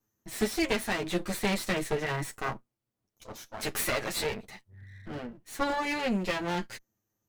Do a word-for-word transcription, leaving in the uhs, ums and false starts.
寿司でさえ熟成したりするじゃないですか。熟成寿司みたいな、うん、そういうんじゃなく